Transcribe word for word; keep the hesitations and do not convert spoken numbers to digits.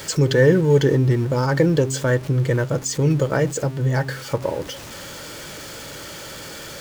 Das Modell wurde in den Wagen der zweiten Generation bereits ab Werk verbaut.